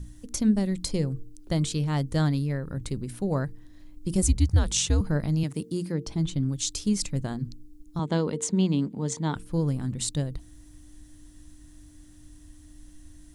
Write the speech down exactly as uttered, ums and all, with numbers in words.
liked him better too than she had done a year or two before, because he did not show her any of the eager attention which teased her then, although its meaning was not fully understood.